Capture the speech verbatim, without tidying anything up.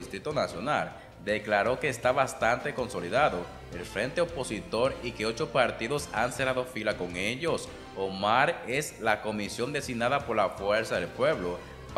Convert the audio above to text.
Distrito Nacional, declaró que está bastante consolidado el frente opositor y que ocho partidos han cerrado fila con ellos. Omar es la comisión designada por la Fuerza del Pueblo